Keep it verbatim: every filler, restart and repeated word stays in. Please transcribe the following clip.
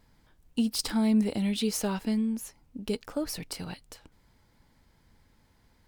Each time the energy softens, get closer to it.